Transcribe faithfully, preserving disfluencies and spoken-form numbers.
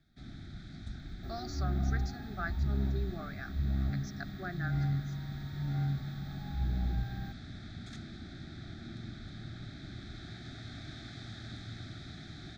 All songs written by Tom D. Warrior, except where noted.